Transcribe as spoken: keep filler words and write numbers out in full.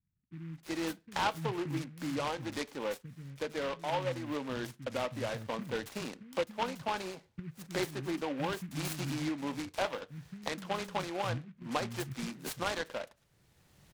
It is absolutely beyond ridiculous that there are already rumors about the iPhone thirteen. But twenty twenty is basically the worst D C E U movie ever, and twenty twenty-one might just be the Snyder Cut.